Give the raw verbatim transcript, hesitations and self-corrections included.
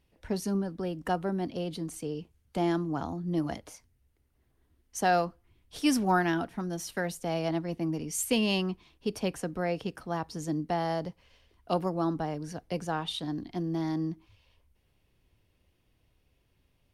presumably government agency, damn well knew it. So he's worn out from this first day and everything that he's seeing. He takes a break. He collapses in bed, overwhelmed by ex- exhaustion. And then